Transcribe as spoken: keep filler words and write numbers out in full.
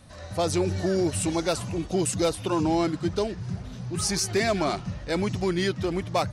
fazer um curso, uma, um curso gastronômico. Então, o sistema é muito bonito, é muito bacana.